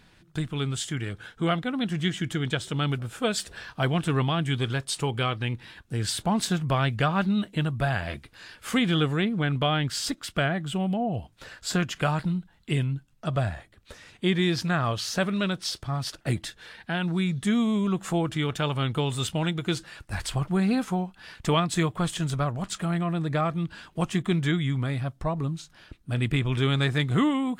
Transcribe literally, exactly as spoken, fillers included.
people in the studio who I'm going to introduce you to in just a moment. But first, I want to remind you that Let's Talk Gardening is sponsored by Garden in a Bag. Free delivery when buying six bags or more. Search Garden in a Bag. It is now seven minutes past eight, and we do look forward to your telephone calls this morning because that's what we're here for, to answer your questions about what's going on in the garden, what you can do. You may have problems. Many people do, and they think, who